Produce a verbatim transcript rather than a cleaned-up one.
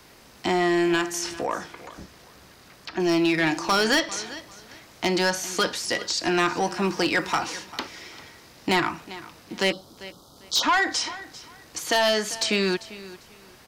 and that's four. And then you're going to close it and do a slip stitch, and that will complete your puff. Now, the chart says to